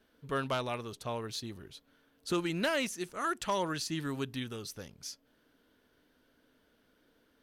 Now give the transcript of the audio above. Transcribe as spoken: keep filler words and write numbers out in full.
burned by a lot of those tall receivers. So it'd be nice if our tall receiver would do those things.